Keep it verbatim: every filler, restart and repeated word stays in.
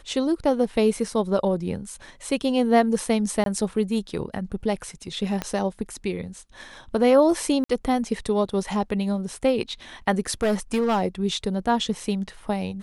She looked at the faces of the audience, seeking in them the same sense of ridicule and perplexity she herself experienced, but they all seemed attentive to what was happening on the stage and expressed delight which to Natasha seemed feigned.